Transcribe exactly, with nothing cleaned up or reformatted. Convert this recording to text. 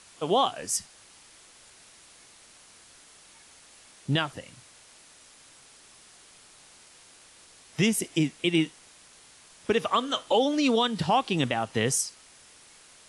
It was. Nothing. This is, it is, but if I'm the only one talking about this,